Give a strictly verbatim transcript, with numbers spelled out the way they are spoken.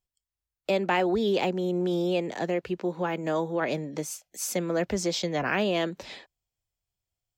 And by we, I mean me and other people who I know who are in this similar position that I am.